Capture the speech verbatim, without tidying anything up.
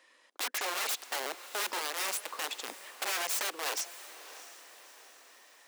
After a rushed thing, Morgan had asked the question, and all I said was,